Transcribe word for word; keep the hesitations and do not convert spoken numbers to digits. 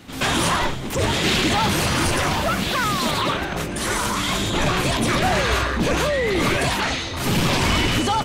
行くぞ！